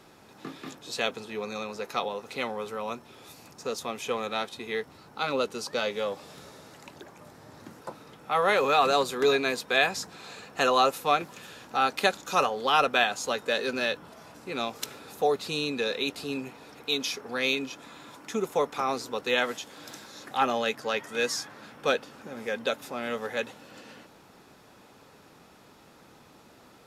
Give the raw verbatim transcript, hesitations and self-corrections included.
Just happens to be one of the only ones that caught while the camera was rolling. So that's why I'm showing it off to you here. I'm going to let this guy go. Alright, well, that was a really nice bass. Had a lot of fun. Uh, kept, caught a lot of bass like that in that, you know, fourteen to eighteen inch range. Two to four pounds is about the average on a lake like this. But then we got a duck flying overhead.